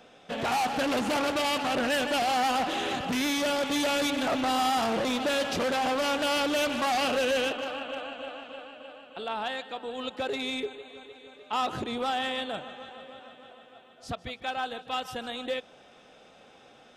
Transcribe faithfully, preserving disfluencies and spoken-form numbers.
कातिल ज़रबा मरेदा दिया दिया न मारी दे छुड़ावा नाल मारे। अल्लाह है कबूल करी। आखिरी वाइन स्पीकर वाले पास नहीं देख